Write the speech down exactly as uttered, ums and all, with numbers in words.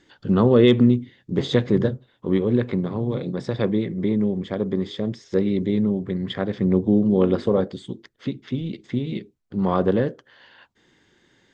ان هو يبني بالشكل ده. وبيقول لك ان هو المسافه بي- بينه مش عارف بين الشمس زي بينه وبين مش عارف النجوم، ولا سرعه الصوت، في في في معادلات